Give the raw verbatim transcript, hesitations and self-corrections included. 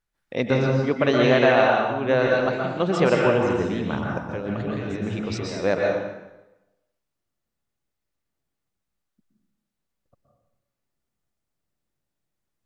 Entonces yo para llegar a Piura, imagi- no sé si habrá vuelos desde Lima, pero imagino que desde México sí debe haber.